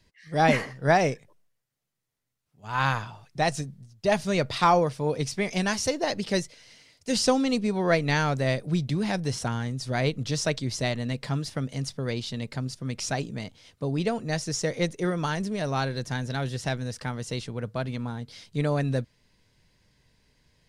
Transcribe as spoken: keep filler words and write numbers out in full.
Right, right. Wow. That's a, definitely a powerful experience. And I say that because there's so many people right now that we do have the signs, right? And just like you said, and it comes from inspiration, it comes from excitement, but we don't necessarily, it, it reminds me a lot of the times, and I was just having this conversation with a buddy of mine, you know, in the